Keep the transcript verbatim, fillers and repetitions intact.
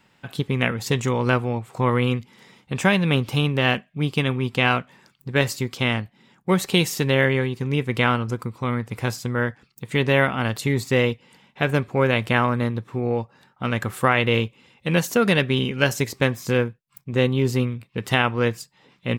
keeping that residual level of chlorine, and trying to maintain that week in and week out the best you can. Worst case scenario, you can leave a gallon of liquid chlorine with the customer. If you're there on a Tuesday, have them pour that gallon in the pool on like a Friday, and that's still going to be less expensive than using the tablets and